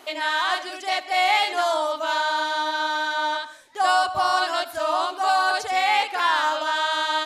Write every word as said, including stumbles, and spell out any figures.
in Adrucete Nova. Do ponoć songo čekala.